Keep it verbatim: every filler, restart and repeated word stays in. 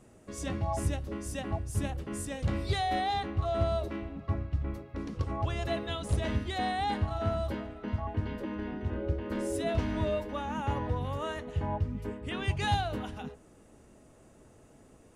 Say, say, say, say, say, yeah, oh. What you don't know, say, yeah, oh. Say, whoa, wow, boy. Here we go.